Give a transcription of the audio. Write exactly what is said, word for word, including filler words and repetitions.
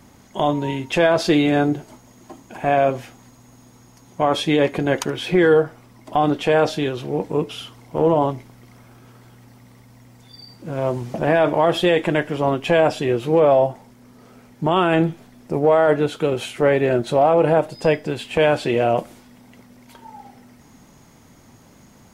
on the chassis end have R C A connectors here on the chassis as well. Oops, hold on. Um, they have R C A connectors on the chassis as well. Mine, the wire just goes straight in, so I would have to take this chassis out